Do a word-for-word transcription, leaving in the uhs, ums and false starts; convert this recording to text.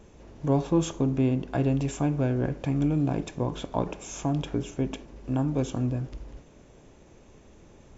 Brothels could be identified by a rectangular light box out front with red numbers on them.